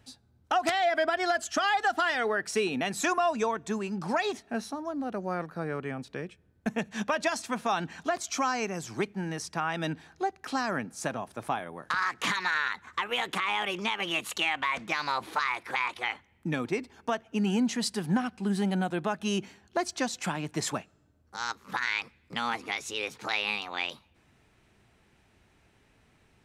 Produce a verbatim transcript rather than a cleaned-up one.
Okay, everybody, let's try the fireworks scene. And Sumo, you're doing great. Has someone let a wild coyote on stage? But just for fun, let's try it as written this time and let Clarence set off the fireworks. Ah, oh, come on. A real coyote never gets scared by a dumb old firecracker. Noted, but in the interest of not losing another Bucky, let's just try it this way. Oh, fine. No one's gonna see this play anyway.